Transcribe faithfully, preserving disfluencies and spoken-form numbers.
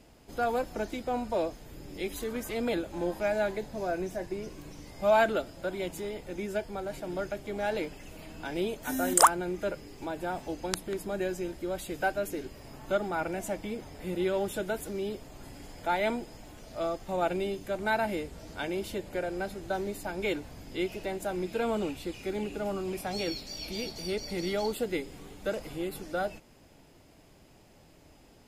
वर प्रतिपंप एकशे वीस M L मोकळ्या जागेत फवारणीसाठी फवारलं तर याचे रिझल्ट मला शंभर टक्के मिळाले। आणि आता यानंतर माझ्या ओपन स्पेस मध्ये असेल किंवा शेतात असेल तर मारण्यासाठी फेरी औषधच मी कायम फवारणी करणार आहे। आणि शेतकऱ्यांना सुद्धा मी सांगेल, एक त्यांचा मित्र म्हणून, शेतकरी मित्र म्हणून मी सांगेल की हे फेरी औषधे तर हे सुद्धा